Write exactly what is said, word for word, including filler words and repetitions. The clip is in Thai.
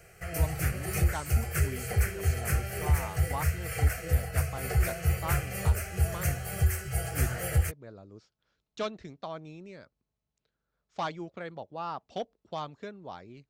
รวมถึงมีการพูดคุยกับพี่อมรว่าวาสเนอร์ซุกเนี่ยจะไปจัดตั้งฐานที่มั่นอยู่ในประเทศเบลารุสจนถึงตอนนี้เนี่ยฝ่ายยูเครนบอกว่าพบความเคลื่อนไหว